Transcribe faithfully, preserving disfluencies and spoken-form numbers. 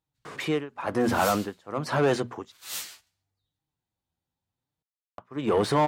피해를 받은 사람들처럼 사회에서 보지. 앞으로 여성